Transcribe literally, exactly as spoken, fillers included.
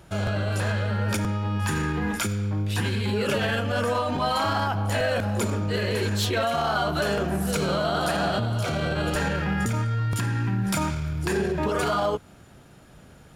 Piren Roma e Hurdechavenza